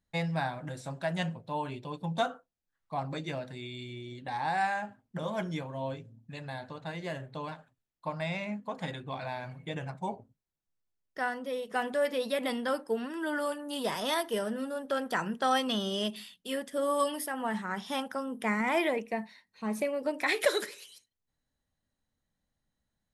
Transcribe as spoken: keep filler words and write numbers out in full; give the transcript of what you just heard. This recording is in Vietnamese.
xen vào đời sống cá nhân của tôi thì tôi không thích. Còn bây giờ thì đã đỡ hơn nhiều rồi, nên là tôi thấy gia đình tôi á, con ấy có thể được gọi là một gia đình hạnh phúc. Còn thì còn tôi thì gia đình tôi cũng luôn luôn như vậy á, kiểu luôn luôn tôn trọng tôi nè, yêu thương, xong rồi họ khen con cái rồi cả, họ xem con cái con